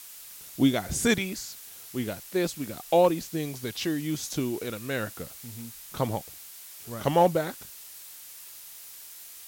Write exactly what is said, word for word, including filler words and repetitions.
We got cities. We got this. We got all these things that you're used to in America. Mm-hmm. Come home. Right. Come on back.